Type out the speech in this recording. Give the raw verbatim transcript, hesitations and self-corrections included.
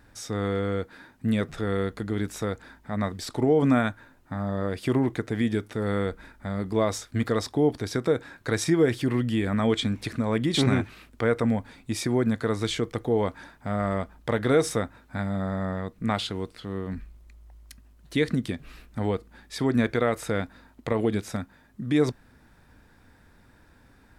с, нет, как говорится, она бескровная. Хирург это видит глаз в микроскоп, то есть это красивая хирургия, она очень технологичная, mm-hmm. поэтому и сегодня как раз за счет такого прогресса нашей вот техники, вот, сегодня операция проводится без